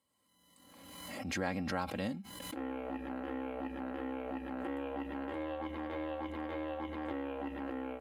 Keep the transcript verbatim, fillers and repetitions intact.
and drag and drop it in.